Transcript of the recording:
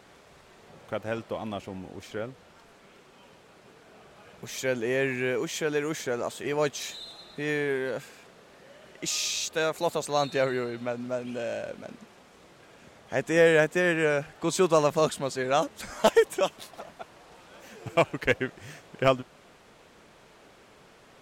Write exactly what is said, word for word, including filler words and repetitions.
Vad helt och annars om Israel? Israel är Israel är Israel alltså jag vet inte är inte flottaste land jag har men men men det är det är Guds utvalda folk som man säger allt. Okej. Jag hade